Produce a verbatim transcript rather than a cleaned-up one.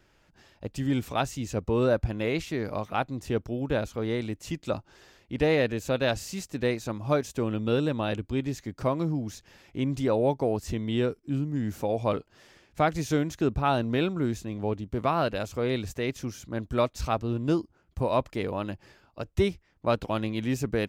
at de ville frasige sig både apanage og retten til at bruge deres royale titler. I dag er det så deres sidste dag som højtstående medlemmer af det britiske kongehus, inden de overgår til mere ydmyge forhold. Faktisk ønskede parret en mellemløsning, hvor de bevarede deres royale status, men blot trappede ned på opgaverne. Og det var dronning Elizabeth